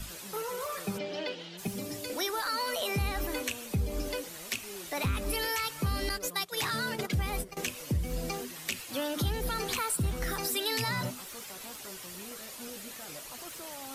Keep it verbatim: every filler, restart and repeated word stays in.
We were only eleven, but acting like grown-ups, like we are in the present. Drinking from plastic cups, singing love.